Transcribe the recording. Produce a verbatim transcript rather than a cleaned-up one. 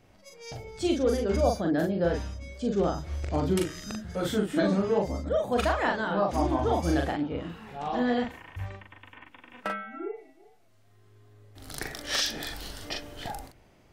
记住那个弱混的那个，记住啊。哦，就是呃是全程弱混的。弱混当然了，就是弱混的感觉。来来来。